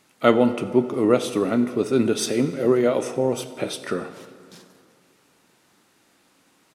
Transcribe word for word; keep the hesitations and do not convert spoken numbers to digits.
I want to book a restaurant within the same area of horse pasture.